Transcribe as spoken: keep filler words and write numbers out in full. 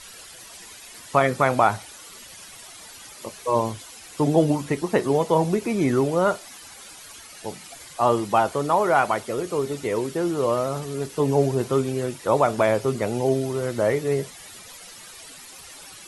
Khoan khoan bà. Ờ, tôi ngu thì có thiệt luôn á, tôi không biết cái gì luôn á. Ừ, bà tôi nói ra bà chửi tôi tôi chịu chứ, ờ, tôi ngu thì tôi chỗ bạn bè tôi nhận ngu để